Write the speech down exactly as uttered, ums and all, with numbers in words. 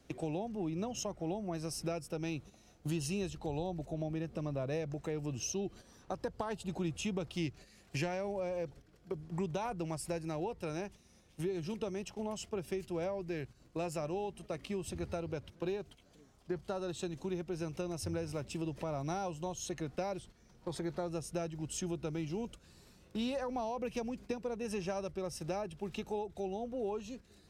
Colombo, e não só Colombo, mas as cidades também vizinhas de Colombo, como Almirante Tamandaré, Bocaiúva do Sul, até parte de Curitiba, que já é, é grudada uma cidade na outra, né? Juntamente com o nosso prefeito Helder Lazarotto, está aqui o secretário Beto Preto, o deputado Alexandre Cury representando a Assembleia Legislativa do Paraná, os nossos secretários, o secretário da cidade, Guto Silva, também junto. E é uma obra que há muito tempo era desejada pela cidade, porque Colombo hoje